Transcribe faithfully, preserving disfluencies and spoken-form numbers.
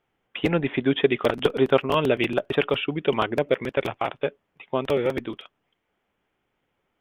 Pieno di fiducia e di coraggio, ritornò alla villa e cercò subito Magda per metter la parte di quanto aveva veduto.